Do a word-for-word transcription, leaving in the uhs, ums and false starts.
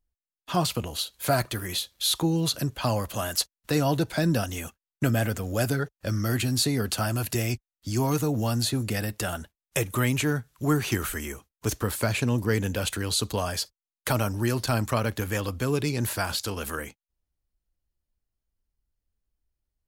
Hospitals, factories, schools, and power plants, they all depend on you. No matter the weather, emergency, or time of day, you're the ones who get it done. At Grainger, we're here for you with professional-grade industrial supplies. Count on real-time product availability and fast delivery.